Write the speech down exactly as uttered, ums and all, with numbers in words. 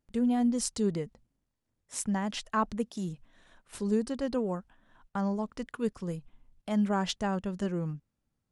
Dunya understood it, snatched up the key, flew to the door, unlocked it quickly, and rushed out of the room.